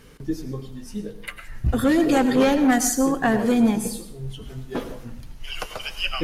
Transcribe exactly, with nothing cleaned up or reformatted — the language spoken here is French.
C'est moi qui décide. Rue Gabriel Massot à Vénesse.